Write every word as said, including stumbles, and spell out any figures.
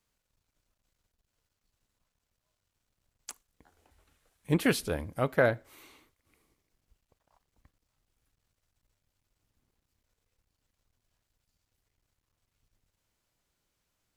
Interesting. Okay.